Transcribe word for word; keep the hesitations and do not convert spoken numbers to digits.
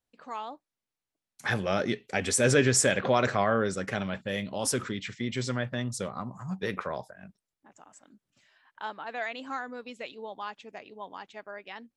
Crawl. I love I just as I just said, aquatic horror is like kind of my thing. Also, creature features are my thing, so I'm I'm a big Crawl fan. That's awesome. Um, are there any horror movies that you won't watch or that you won't watch ever again?